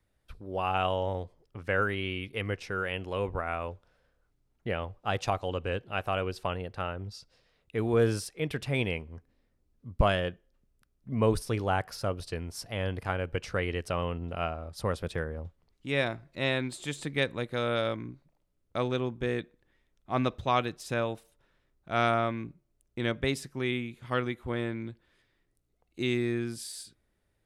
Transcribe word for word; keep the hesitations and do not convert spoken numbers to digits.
while very immature and lowbrow, you know, I chuckled a bit. I thought it was funny at times. It was entertaining, but mostly lacked substance and kind of betrayed its own uh, source material. Yeah, and just to get like a, a little bit on the plot itself, um, you know, basically Harley Quinn is